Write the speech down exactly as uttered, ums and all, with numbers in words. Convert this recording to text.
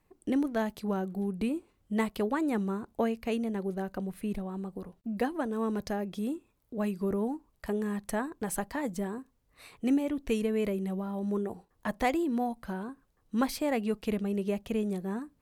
nĩ mũthaki wa ngundi, nake Wanyama oĩkaine na gũthaka mũbira wa magũrũ. Gavana wa Matangi, Waigũrũ, Kang'ata na Sakaja nĩ merutĩire wĩra-inĩ wao mũno. Atarii moka maceragio kĩrĩma-inĩ gĩa Kĩrĩnyaga